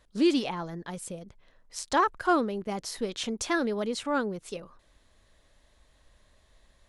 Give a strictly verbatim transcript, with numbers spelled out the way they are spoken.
"Lily Allen," I said, "stop combing that switch and tell me what is wrong with you."